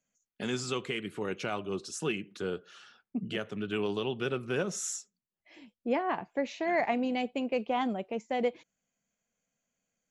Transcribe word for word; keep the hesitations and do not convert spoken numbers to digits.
And this is okay before a child goes to sleep to get them to do a little bit of this. Yeah, for sure. I mean, I think, again, like I said, it,